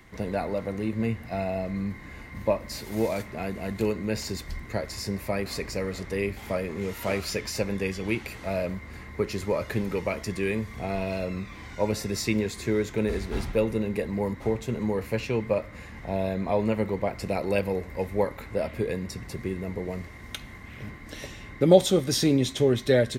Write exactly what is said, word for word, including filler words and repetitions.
I think that'll ever leave me. Um, but what I, I, I don't miss is practicing five, six hours a day, five, you know, five, six, seven days a week, um, which is what I couldn't go back to doing. Um, obviously, the seniors tour is going to is, is building and getting more important and more official, but um, I'll never go back to that level of work that I put in to, to be the number one. The motto of the seniors tour is Dare to